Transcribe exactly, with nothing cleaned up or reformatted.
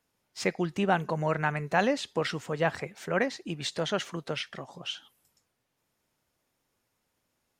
Se cultivan como ornamentales por su follaje, flores y vistosos frutos rojos.